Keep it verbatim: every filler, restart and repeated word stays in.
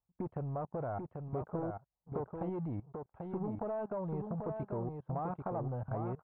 बिथोनमाफोरा बेखौ दबथायोदि सुबुंफोरा गावनि सम्पथिखौ मा खालामनो हायो